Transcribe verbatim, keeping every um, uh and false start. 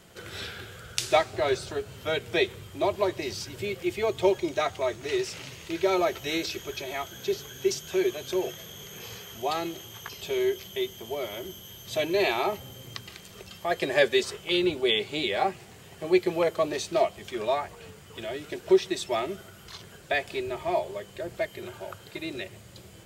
Duck goes through third feet, not like this. If you if you're talking duck like this, you go like this. You put your hand just this two. That's all. One, two, eat the worm. So now I can have this anywhere here, and we can work on this knot if you like. You know, you can push this one back in the hole. Like go back in the hole. Get in there.